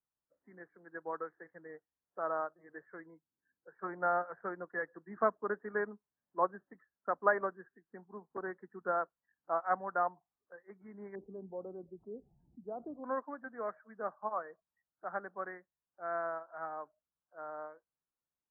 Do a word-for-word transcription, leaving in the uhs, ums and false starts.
চীনের সঙ্গে যে বর্ডার, সেখানে তারা নিজেদের সৈনিক সৈন্য সৈন্যকে একটু বিফ আপ করেছিলেন, লজিস্টিক্স সাপ্লাই লজিস্টিক্স ইমপ্রুভ করে কিছুটা অ্যামোডাম এগিয়ে নিয়ে গেছিলেন বর্ডারের দিকে, যাতে কোনো রকমের যদি অসুবিধা হয় তাহলে পরে